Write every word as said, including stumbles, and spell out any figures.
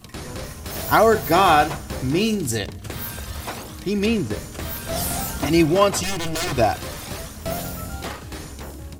Our God means it. He means it. And he wants you to know that.